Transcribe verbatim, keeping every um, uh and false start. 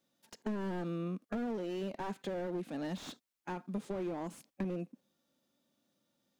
um, early after we finish, uh, before you all, I mean,